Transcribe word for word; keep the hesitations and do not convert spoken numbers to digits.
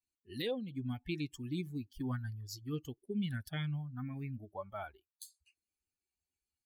Leo ni Jumapili tulivu ikiwa na nyuzi joto kumi na tano na mawingu kwa mbali.